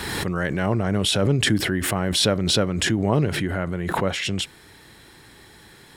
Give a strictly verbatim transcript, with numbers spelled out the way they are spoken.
right now, nine oh seven, two three five, seven seven two one, if you have any questions.